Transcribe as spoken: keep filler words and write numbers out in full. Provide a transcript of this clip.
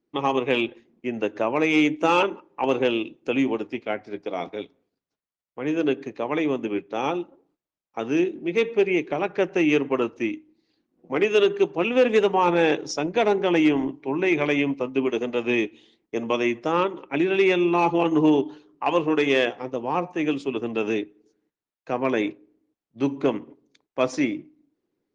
அவர்கள் இந்த கவலையைத்தான் அவர்கள் தெளிவுபடுத்தி காட்டியிருக்கிறார்கள். மனிதனுக்கு கவலை வந்துவிட்டால் அது மிகப்பெரிய கலக்கத்தை ஏற்படுத்தி மனிதனுக்கு பல்வேறு விதமான சங்கடங்களையும் தொல்லைகளையும் தந்து விடுகின்றது என்பதைத்தான் அலி ரலியல்லாஹு அன்ஹு அவர்களுடைய அந்த வார்த்தைகள் சொல்லுகின்றது. கவலை, துக்கம், பசி,